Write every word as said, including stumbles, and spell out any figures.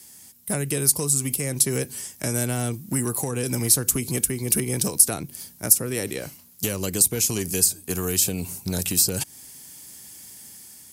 Got to get as close as we can to it, and then uh, we record it, and then we start tweaking it, tweaking it, tweaking it until it's done. That's sort of the idea. Yeah, like especially this iteration, like you said.